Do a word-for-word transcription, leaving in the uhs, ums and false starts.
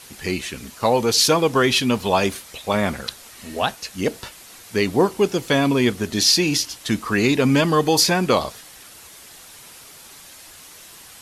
called a Celebration of Life Planner. What? Yep. They work with the family of the deceased to create a memorable send-off.